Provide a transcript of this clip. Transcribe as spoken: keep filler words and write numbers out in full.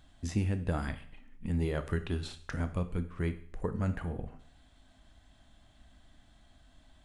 He had died in the effort to strap up a great portmanteau.